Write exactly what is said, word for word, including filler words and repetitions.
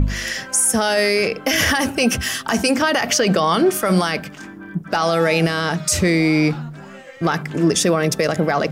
So I think I think I'd actually gone from like ballerina to like literally wanting to be like a rally